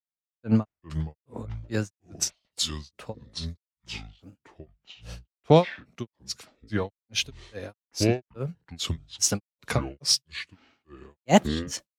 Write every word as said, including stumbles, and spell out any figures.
Dann oh, ihr sitzt Tor Tor, du bist quasi auch eine Stimme der Erste. Ist im Podcast. Jetzt?